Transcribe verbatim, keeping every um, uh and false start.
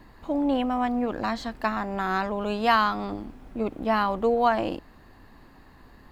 พรุ่งนี้มาวันหยุดราชการนะรู้หรือยังหยุดยาวด้วย